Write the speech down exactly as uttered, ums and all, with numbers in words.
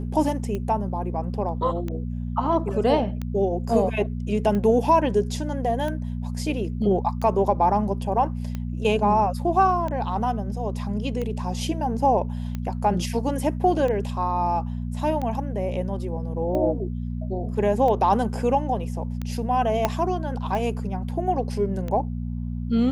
퍼센트 있다는 말이 많더라고. 아, 그래서 그래? 뭐 어, 그게 일단 노화를 늦추는 데는 확실히 있고 응, 아까 너가 말한 것처럼 얘가 응, 소화를 안 하면서 장기들이 다 쉬면서 약간 응. 죽은 세포들을 다 사용을 한대 에너지원으로. 오, 오, 그래서 나는 그런 건 있어. 주말에 하루는 아예 그냥 통으로 굶는 거? 음.